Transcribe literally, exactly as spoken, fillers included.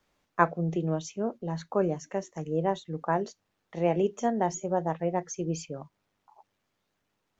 A continuació, les colles castelleres locals realitzen la seva darrera exhibició.